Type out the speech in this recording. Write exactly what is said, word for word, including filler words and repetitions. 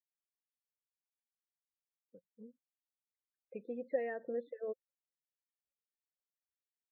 Hı. Peki hiç hayatında şey oldu